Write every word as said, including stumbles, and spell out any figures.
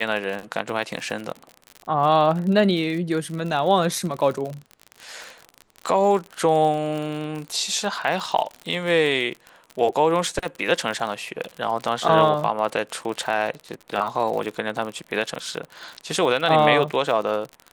边的人感触还挺深的。啊，那你有什么难忘的事吗？高中？高中其实还好，因为我高中是在别的城市上的学，然后当时我爸妈在出差，就然后我就跟着他们去别的城市。其实我在那里没有多少的